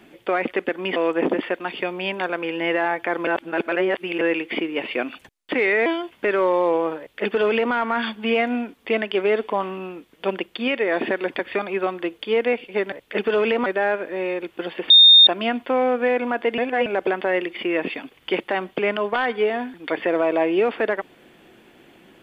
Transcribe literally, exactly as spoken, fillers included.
a este permiso desde Serna-Geomín a la minera Carmen Valaya de lixiviación. Sí, pero el problema más bien tiene que ver con donde quiere hacer la extracción y donde quiere generar. El problema era el procesamiento del material en la planta de lixiviación, que está en pleno valle, en reserva de la biosfera.